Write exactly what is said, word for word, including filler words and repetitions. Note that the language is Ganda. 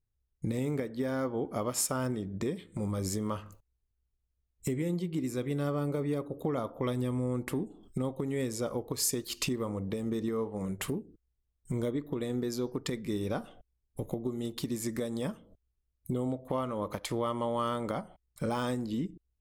naye nga gy'abo abasaanidde mu mazima. Ebyenjigiriza binaabanga bya kukulaakulanya muntu n'okunyweza okussa ekitiibwa mu ddembe ly'obuntu nga bikulembeza okutegeera, okugumiikiriziganya n'omukwano wakati w'amawanga, langi